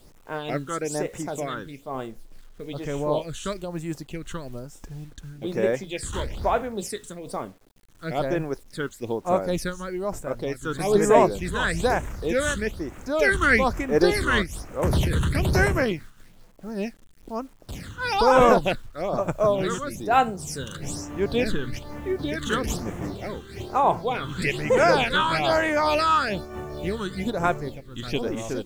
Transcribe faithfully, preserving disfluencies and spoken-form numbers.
And I've got an M P five. Has an M P five. But we okay, just well, a shotgun was used to kill traumas. We okay. literally just swapped. But I've been with Sips the whole time. Okay. I've been with Terps the whole time. Okay, so it might be Ross then. Okay, so how is Ross? He's there. He's there. It's Smithy. Do me. Fucking do me. Oh shit! Come do me. Come here. Come on. Oh, oh, oh, oh he's dancers. You did him. You did him. Oh, oh, wow. Did me. Yeah, no, I'm already alive. You, you could have had me a couple of you times. You should have.